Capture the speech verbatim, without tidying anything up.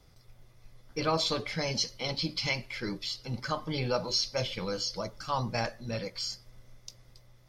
It also trains anti-tank troops and company-level specialists like combat medics.